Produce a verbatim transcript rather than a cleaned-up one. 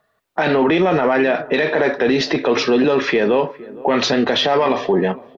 En obrir la navalla era característic el soroll del fiador quan s'encaixava la fulla.